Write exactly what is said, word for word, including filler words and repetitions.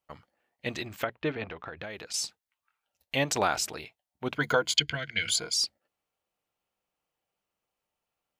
and infective endocarditis. And lastly, with regards to prognosis,